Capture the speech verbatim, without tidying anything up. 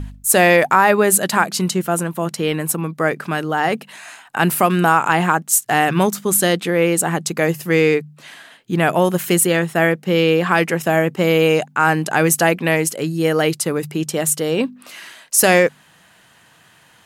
So I was attacked in two thousand fourteen and someone broke my leg. And from that, I had uh, multiple surgeries. I had to go through, you know, all the physiotherapy, hydrotherapy, and I was diagnosed a year later with P T S D. So